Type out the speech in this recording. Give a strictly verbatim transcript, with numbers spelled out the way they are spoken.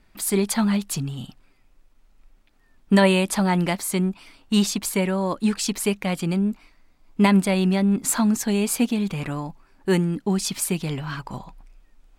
값을 정할지니 너의 정한 값은 이십 세로 육십 세까지는 남자이면 성소의 세겔대로 은 오십 세겔로 하고